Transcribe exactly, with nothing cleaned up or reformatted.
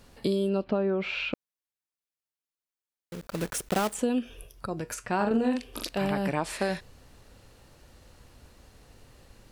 I no to już kodeks pracy, kodeks karny. Paragrafy.